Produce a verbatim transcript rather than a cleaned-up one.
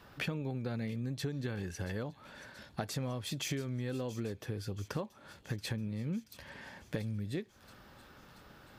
평공단에 있는 전자회사예요. 아침 아홉 시 주현미의 러브레터에서부터 백천님, 백뮤직,